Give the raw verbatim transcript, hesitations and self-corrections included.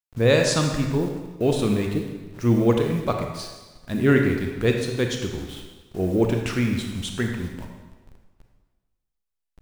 There some people, also naked, drew water in buckets and irrigated beds of vegetables or watered trees from sprinkling ponds.